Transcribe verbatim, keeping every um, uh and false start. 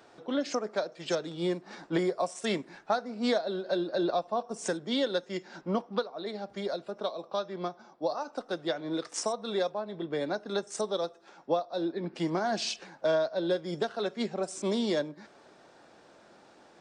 كل الشركاء التجاريين للصين. هذه هي ال ال الآفاق السلبية التي نقبل عليها في الفترة القادمة. وأعتقد يعني الاقتصاد الياباني بالبيانات التي صدرت والانكماش آه الذي دخل فيه رسميا